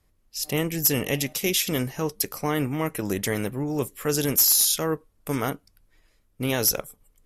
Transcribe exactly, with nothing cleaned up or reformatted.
Standards in education and health declined markedly during the rule of President Saparmurat Niyazov.